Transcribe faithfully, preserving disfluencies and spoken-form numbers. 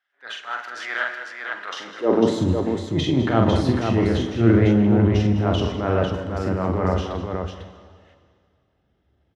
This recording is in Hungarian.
Testpártvezére a bosszút, a bosszút, és inkább a szükséges törvényi módosítások mellett mellett a garast, a garast.